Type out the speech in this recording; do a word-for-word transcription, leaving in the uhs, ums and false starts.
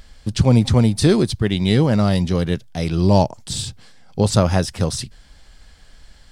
For twenty twenty-two, it's pretty new, and I enjoyed it a lot. Also has Kelsey.